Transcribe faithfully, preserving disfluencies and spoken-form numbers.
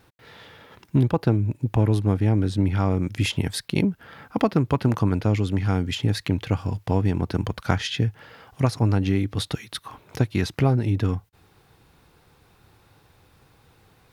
Potem porozmawiamy z Michałem Wiśniewskim, a potem po tym komentarzu z Michałem Wiśniewskim trochę opowiem o tym podcaście oraz o nadziei po stoicku. Taki jest plan i do